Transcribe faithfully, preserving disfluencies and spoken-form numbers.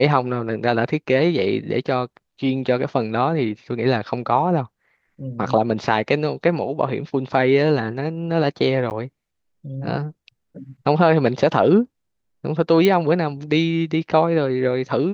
ý không đâu, người ta đã thiết kế vậy để cho chuyên cho cái phần đó thì tôi nghĩ là không có đâu. Ừ. Hoặc là mình xài cái nô- cái mũ bảo hiểm full face á là nó nó đã che rồi Ừ. đó. Không thôi thì mình sẽ thử. Không thôi tôi với ông bữa nào đi đi coi rồi rồi thử